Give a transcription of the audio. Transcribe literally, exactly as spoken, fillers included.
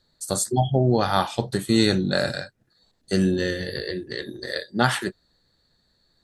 استصلحه وهحط فيه ال ال ال ال- النحل